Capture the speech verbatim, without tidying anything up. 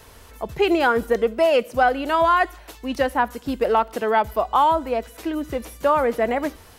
opinions, the debates. Well, you know what? We just have to keep it locked to the wrap for all the exclusive stories and everything.